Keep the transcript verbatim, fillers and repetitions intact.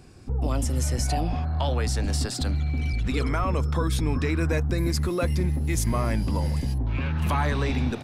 Once in the system, always in the system. The amount of personal data that thing is collecting is mind-blowing. Violating the